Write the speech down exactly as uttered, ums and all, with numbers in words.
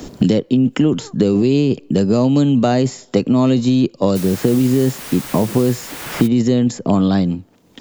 That includes the way the government buys technology or the services it offers citizens online.